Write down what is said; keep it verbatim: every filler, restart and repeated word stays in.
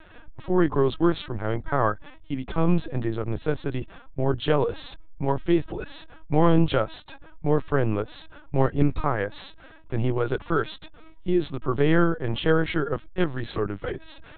Before he grows worse from having power, he becomes, and is of necessity, more jealous, more faithless, more unjust, more friendless, more impious than he was at first. He is the purveyor and cherisher of every sort of vice,